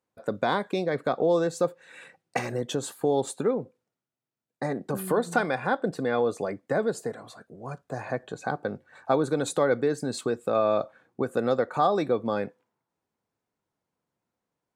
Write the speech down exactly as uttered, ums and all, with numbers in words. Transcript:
the backing, I've got all of this stuff, and it just falls through. And the mm-hmm. first time it happened to me, I was like devastated. I was like, what the heck just happened? I was going to start a business with uh, with another colleague of mine.